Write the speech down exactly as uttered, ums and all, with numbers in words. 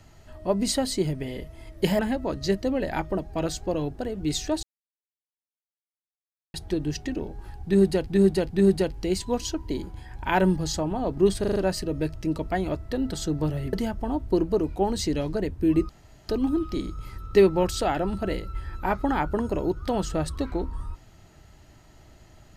अविश्वासी हेबे यह हेब जेतेबेले आपण परस्पर उपरे विश्वास दृष्टि दुई हजार दुई हजार दुई हजार तेईस वर्षटी आरंभ समय वृष राशि व्यक्ति अत्यंत शुभ रही। यदि आपण पूर्वर कौन रोग पीड़ित नुहति तेरे वर्ष आरंभ में आपण आपणकर उत्तम स्वास्थ्य को